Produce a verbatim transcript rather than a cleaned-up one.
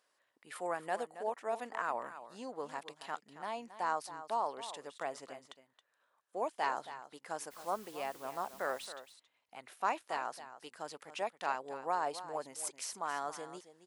Before another quarter of an hour, you will have to count nine thousand dollars to the President, four thousand dollars because the Columbiad will not burst, and five thousand dollars because a projectile will rise more than six miles in the